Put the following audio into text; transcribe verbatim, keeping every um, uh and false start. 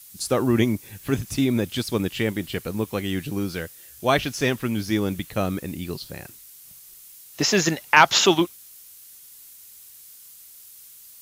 start rooting for the team that just won the championship and look like a huge loser. Why should Sam from New Zealand become an Eagles fan? This is an absolute